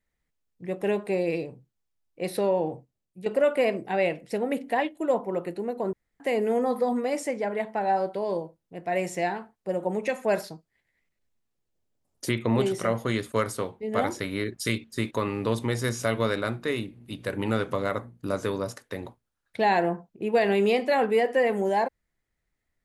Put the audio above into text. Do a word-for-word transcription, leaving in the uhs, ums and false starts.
Yo creo que eso, yo creo que, a ver, según mis cálculos, por lo que tú me contaste, en unos dos meses ya habrías pagado todo, me parece, ¿ah? Pero con mucho esfuerzo. Sí, con ¿Qué mucho dices? trabajo y esfuerzo ¿Sí, para no? seguir. Sí, sí, con dos meses salgo adelante y, y termino de pagar las deudas que tengo. Claro. Y bueno, y mientras olvídate de mudar